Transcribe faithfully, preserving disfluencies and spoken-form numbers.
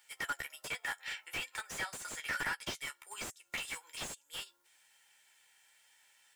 этого комитета Винтон взялся за лихорадочные поиски приемных семей